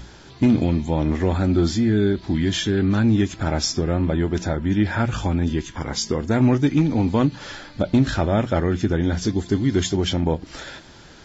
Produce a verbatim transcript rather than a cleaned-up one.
این عنوان راه اندازی پویش من یک پرستارم و یا به تعبیری هر خانه یک پرستار. در مورد این عنوان و این خبر قراره که در این لحظه گفتگویی داشته باشم با